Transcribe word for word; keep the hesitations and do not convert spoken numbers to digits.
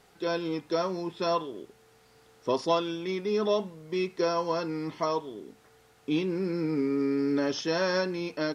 الكوثر فصل لربك وانحر إن شانئك